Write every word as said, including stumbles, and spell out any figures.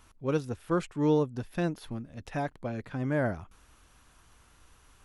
What is the first rule of defense when attacked by a chimera?